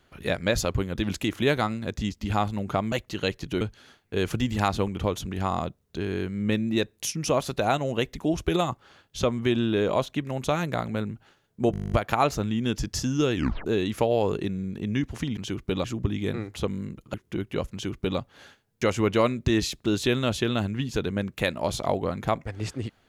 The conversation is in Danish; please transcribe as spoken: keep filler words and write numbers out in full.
ja, masser af point, og det vil ske flere gange, at de, de har sådan nogle kampe rigtig, rigtig dygtige, øh, fordi de har så ungt et hold, som de har. Øh, men jeg synes også, at der er nogle rigtig gode spillere, som vil øh, også give dem nogle sejre engang mellem. Moberg Karlsson lignede til tider i, øh, i foråret en, en ny profil-offensivspiller i Superligaen, mm. som er rigtig dygtig offensivspiller. Joshua John, det er blevet sjældnere og sjældnere, han viser det, men kan også afgøre en kamp. Men næsten helt,